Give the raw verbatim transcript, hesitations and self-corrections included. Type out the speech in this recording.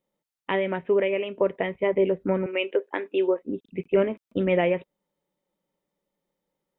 Además subraya la importancia de los monumentos antiguos, inscripciones y medallas.